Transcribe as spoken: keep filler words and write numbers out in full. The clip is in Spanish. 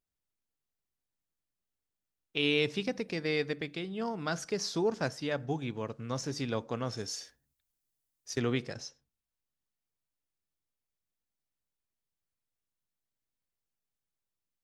Eh, fíjate que de, de pequeño, más que surf, hacía boogie board. No sé si lo conoces, si lo ubicas.